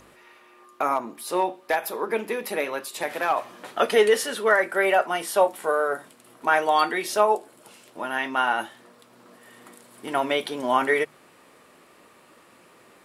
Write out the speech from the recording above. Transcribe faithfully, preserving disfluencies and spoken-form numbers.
Um, so that's what we're going to do today. Let's check it out. Okay, this is where I grate up my soap for my laundry soap when I'm, uh, you know, making laundry.